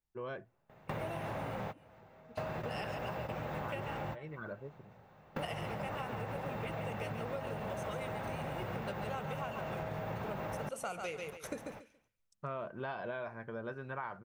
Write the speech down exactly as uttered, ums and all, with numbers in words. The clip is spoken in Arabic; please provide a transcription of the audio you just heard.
دلوقتي. لا احنا كان عيني على فكرة. لا احنا كان عندنا في البيت كان هو المصايب دي كنا بنلعب بيها على كنا مسدس على الباب. اه لا لا احنا كده لازم نلعب